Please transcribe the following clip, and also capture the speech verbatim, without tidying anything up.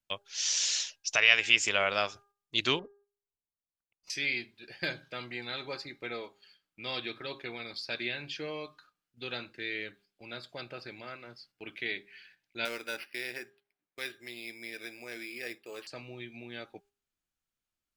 Estaría difícil, la verdad. ¿Y tú? Sí, también algo así, pero no, yo creo que bueno, estaría en shock durante unas cuantas semanas, porque la verdad es que pues mi, mi ritmo de vida y todo está muy, muy acoplado